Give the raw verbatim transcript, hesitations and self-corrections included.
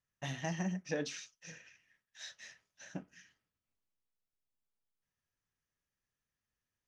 Já dif